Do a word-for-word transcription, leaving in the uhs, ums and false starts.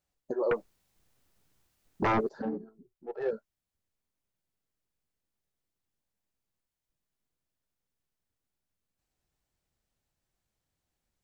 حلو قوي. ما بتخيل. مبهرة.